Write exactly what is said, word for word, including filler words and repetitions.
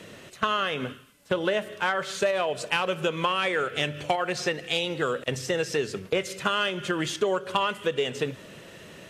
time to lift ourselves out of the mire and partisan anger and cynicism. It's time to restore confidence and